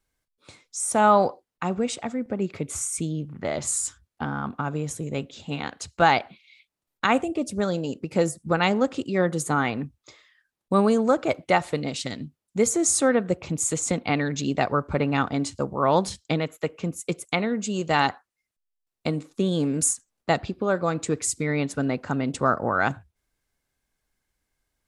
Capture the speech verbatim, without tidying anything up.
So I wish everybody could see this. Um, obviously they can't, but I think it's really neat because when I look at your design, when we look at definition, this is sort of the consistent energy that we're putting out into the world. And it's the, cons- it's energy that, and themes that people are going to experience when they come into our aura.